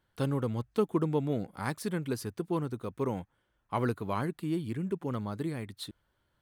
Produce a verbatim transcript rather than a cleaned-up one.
தன்னோட மொத்த குடும்பமும் ஆக்சிடென்ட்ல செத்துப் போனதுக்கு அப்புறம் அவளுக்கு வாழ்க்கையே இருண்டு போன மாதிரி ஆயிடுச்சு.